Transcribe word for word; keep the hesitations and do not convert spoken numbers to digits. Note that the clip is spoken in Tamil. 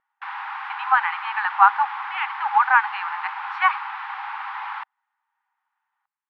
சினிமா நடிகைகளை பார்க்க முன்னே எடுத்து ஓடுறானுங்க இவனுங்க.